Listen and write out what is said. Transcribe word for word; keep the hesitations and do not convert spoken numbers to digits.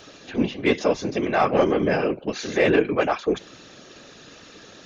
Für mich im Wirtshaus sind Seminarräume, mehrere große Säle, Übernachtungs